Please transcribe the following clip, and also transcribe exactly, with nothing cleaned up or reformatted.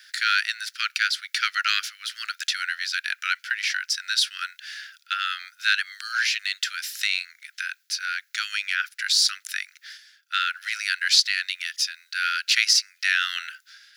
Uh, in this podcast we covered off, it was one of the two interviews I did, but I'm pretty sure it's in this one, um, that immersion into a thing, that uh, going after something, uh, really understanding it and uh, chasing down